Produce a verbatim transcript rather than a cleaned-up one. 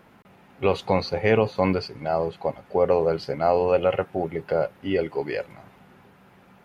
Los consejeros son designados con acuerdo del Senado de la República y el Gobierno.